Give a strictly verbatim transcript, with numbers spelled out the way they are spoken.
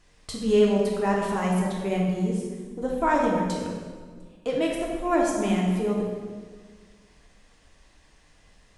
to be able to gratify such grandees with a farthing or two. It makes the poorest man feel